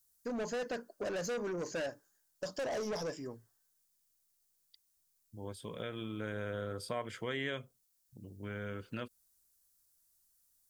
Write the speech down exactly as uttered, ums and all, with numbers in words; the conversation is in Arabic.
يوم وفاتك ولا سبب الوفاة؟ اختار أي واحدة فيهم. هو سؤال آه، صعب شوية، وفي نفس